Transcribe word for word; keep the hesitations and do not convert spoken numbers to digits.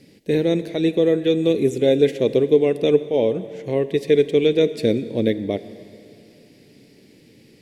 Tehran খালি করার জন্য ইসরায়েলের সতর্কবার্তার পর শহরটি ছেড়ে চলে যাচ্ছেন অনেক বাট